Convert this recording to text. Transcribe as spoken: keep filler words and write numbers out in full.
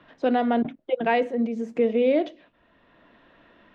sondern man tut den Reis in dieses Gerät